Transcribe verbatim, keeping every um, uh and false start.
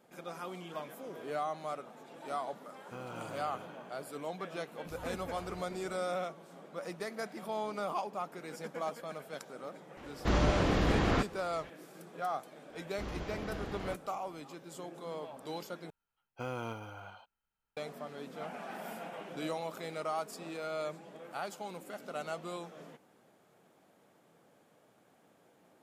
Dat hou je niet lang vol. Ja, maar ja, op, uh. ja, hij is een lumberjack op de een of andere manier. Uh, ik denk dat hij gewoon een houthakker is in plaats van een vechter, hoor. Dus uh, ik weet het niet. Uh, ja, ik denk, ik denk dat het een mentaal, weet je. Het is ook uh, doorzetting. Uh. Ik denk van, weet je, de jonge generatie, uh, hij is gewoon een vechter en hij wil